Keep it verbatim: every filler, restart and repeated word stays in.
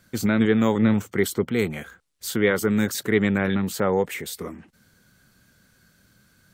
признан виновным в преступлениях, связанных с криминальным сообществом.